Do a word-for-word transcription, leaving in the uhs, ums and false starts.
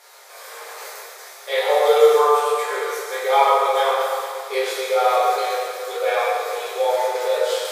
and holding the first truth that God without is the God within, without, and He walks with us.